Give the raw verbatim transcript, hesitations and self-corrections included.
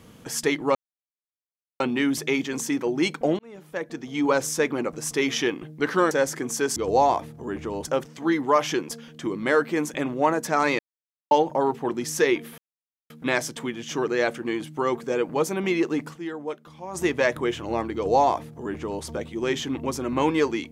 A state-run news agency, the leak only affected the U S segment of the station. The current test consists of go off, originals of three Russians, two Americans, and one Italian. All are reportedly safe. NASA tweeted shortly after news broke that it wasn't immediately clear what caused the evacuation alarm to go off. Original speculation was an ammonia leak.